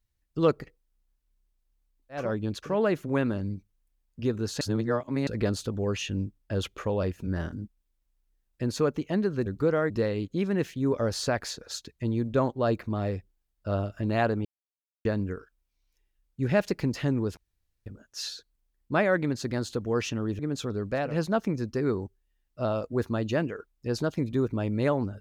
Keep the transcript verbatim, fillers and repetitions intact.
Look, bad arguments. Pro-life women give the same argument against abortion as pro-life men. And so at the end of the good our day, even if you are a sexist and you don't like my uh, anatomy, gender, you have to contend with arguments. My arguments against abortion are arguments or they're bad. It has nothing to do uh, with my gender. It has nothing to do with my maleness.